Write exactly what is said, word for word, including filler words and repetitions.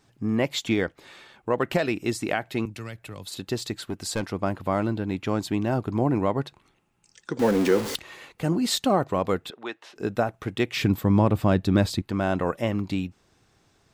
next year. Robert Kelly is the Acting Director of Statistics with the Central Bank of Ireland, and he joins me now. Good morning, Robert. Good morning, Joe. Can we start, Robert, with that prediction for modified domestic demand, or M D